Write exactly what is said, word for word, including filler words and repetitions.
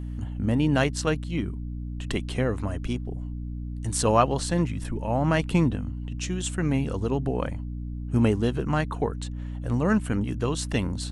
many knights like you to take care of my people. And so I will send you through all my kingdom to choose for me a little boy who may live at my court and learn from you those things